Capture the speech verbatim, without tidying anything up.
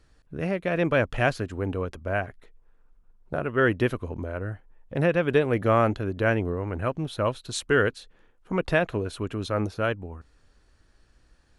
They had got in by a passage window at the back. Not a very difficult matter, and had evidently gone to the dining room and helped themselves to spirits from a tantalus which was on the sideboard.